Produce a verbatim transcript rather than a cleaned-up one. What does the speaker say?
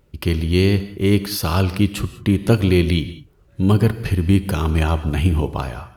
کے لیے ایک سال کی چھٹی تک لے لی مگر پھر بھی کامیاب نہیں ہو پایا۔